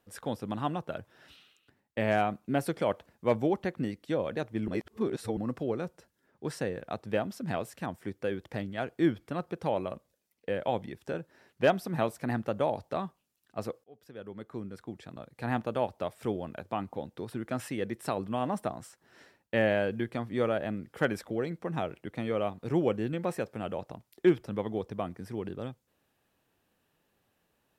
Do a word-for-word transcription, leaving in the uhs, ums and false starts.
är konstigt att man hamnat där. Eh, men såklart, vad vår teknik gör, det är att vi låter så monopolet och säger att vem som helst kan flytta ut pengar utan att betala eh, avgifter. Vem som helst kan hämta data, alltså observera då med kundens godkännande, kan hämta data från ett bankkonto så du kan se ditt saldo någon annanstans. Eh, du kan göra en credit scoring på den här, du kan göra rådgivning baserat på den här datan utan att behöva gå till bankens rådgivare.